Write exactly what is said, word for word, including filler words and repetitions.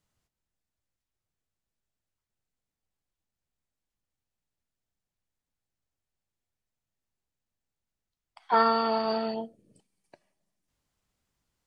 他